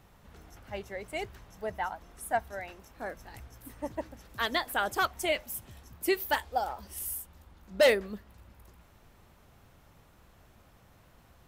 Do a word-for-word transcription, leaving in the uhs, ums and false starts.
hydrated without suffering. Perfect. And that's our top tips to fat loss. Boom.